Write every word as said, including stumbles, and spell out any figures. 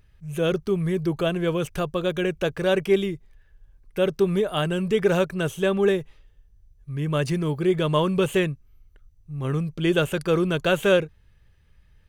जर तुम्ही दुकान व्यवस्थापकाकडे तक्रार केली, तर तुम्ही आनंदी ग्राहक नसल्यामुळे मी माझी नोकरी गमावून बसेन, म्हणून प्लीज असं करू नका, सर.